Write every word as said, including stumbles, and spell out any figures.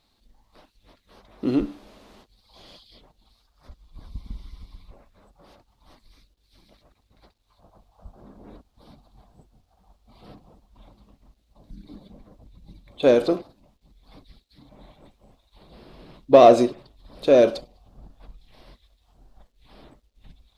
Mhm. Certo. Basi. Certo.